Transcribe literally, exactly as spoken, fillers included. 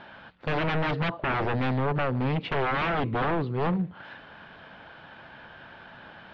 fazendo a mesma coisa, né? Normalmente é eu e Deus mesmo.